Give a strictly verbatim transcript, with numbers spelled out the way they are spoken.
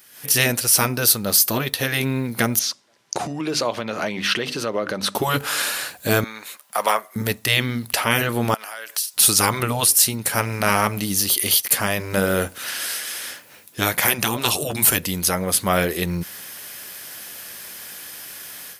sehr interessant ist und das Storytelling ganz cool ist, auch wenn das eigentlich schlecht ist, aber ganz cool. Ähm, aber mit dem Teil, wo man halt zusammen losziehen kann, da haben die sich echt keine, ja, keinen Daumen nach oben verdient, sagen wir es mal in